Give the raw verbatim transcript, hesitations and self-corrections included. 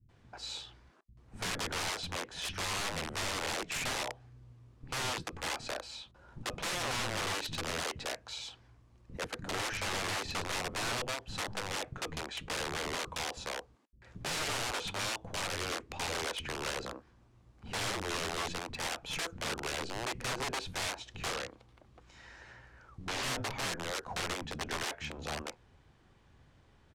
Fiberglass makes strong and very light shell. Here is the process. Apply a release to the latex. If a commercial release is not available, something like cooking spray will work also. Then add a small quantity of polyester resin. Here we are using tap surfboard resin because it is fast curing. We add the hardener according to the directions on the